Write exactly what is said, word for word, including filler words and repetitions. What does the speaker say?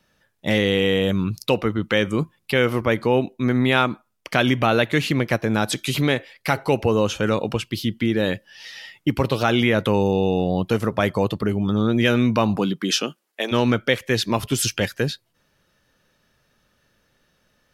ε, top επίπεδου, και ευρωπαϊκό με μια καλή μπάλα και όχι με κατενάτσο και όχι με κακό ποδόσφαιρο, όπως π.χ. πήρε η Πορτογαλία το, το ευρωπαϊκό το προηγούμενο, για να μην πάμε πολύ πίσω, ενώ με, παίχτες, με αυτούς τους παίχτες.